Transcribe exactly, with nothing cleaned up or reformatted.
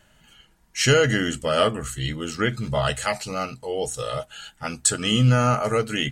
Xirgu's biography was written by Catalan author Antonina Rodriguez.